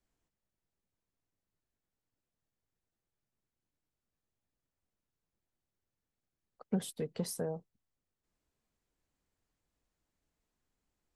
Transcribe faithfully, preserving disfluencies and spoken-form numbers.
그럴 수도 있겠어요.